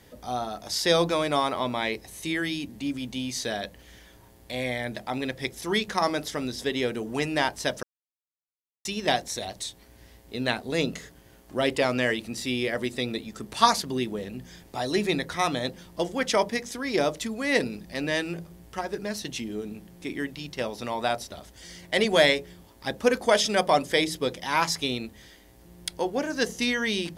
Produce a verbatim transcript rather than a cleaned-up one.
uh, a sale going on on my Theory D V D set, and I'm going to pick three comments from this video to win that set. For see that set in that link right down there. You can see everything that you could possibly win by leaving a comment, of which I'll pick three of to win, and then private message you and get your details and all that stuff. Anyway, I put a question up on Facebook asking, oh, what are the Theory